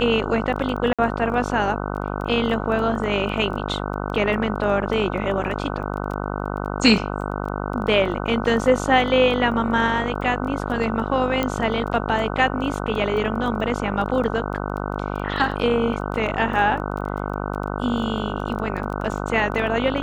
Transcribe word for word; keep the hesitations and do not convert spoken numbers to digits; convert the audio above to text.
eh, o esta película va a estar basada en los juegos de Haymitch, que era el mentor de ellos, el borrachito. Sí. De él. Entonces sale la mamá de Katniss cuando es más joven, sale el papá de Katniss, que ya le dieron nombre, se llama Burdock. Ajá. Este, ajá. Y, y bueno, o sea, de verdad yo leí